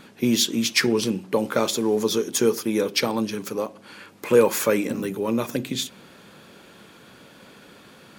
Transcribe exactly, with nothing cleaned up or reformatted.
he's he's chosen Doncaster Rovers out of two or three years challenging for that playoff fight in League One. I think he's